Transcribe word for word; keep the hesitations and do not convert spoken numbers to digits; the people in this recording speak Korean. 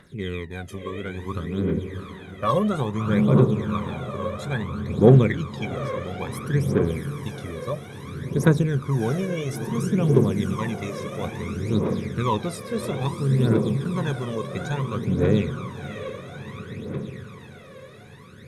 에 대한 중독이라기보다는 나 혼자서 어딘가에 빠져드는 그런 시간인 것 같아요. 뭔가를 잊기 위해서, 뭔가 스트레스를 잊기 위해서. 사실은 그 원인이 스트레스랑도 많이 연관이 돼 있을 것 같아요. 그래서 내가 어떤 스트레스를 받고 있느냐를 좀 판단해보는 것도 괜찮을 것 같은데